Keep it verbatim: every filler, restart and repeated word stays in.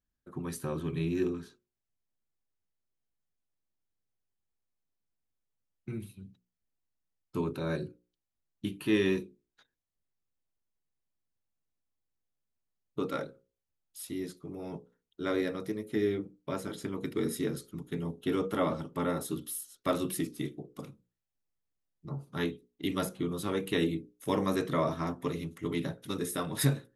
como Estados Unidos. Ujú. Total. Y que, total, sí, es como la vida no tiene que basarse en lo que tú decías, como que no quiero trabajar para, subs- para subsistir, como para- no, hay, y más que uno sabe que hay formas de trabajar, por ejemplo, mira, ¿dónde estamos?